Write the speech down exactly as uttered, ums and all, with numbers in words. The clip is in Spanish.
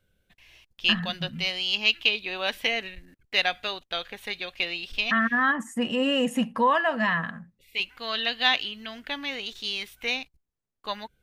Que cuando Ajá. te dije que yo iba a ser terapeuta o qué sé yo, que dije Ah, sí, psicóloga. psicóloga y nunca me dijiste cómo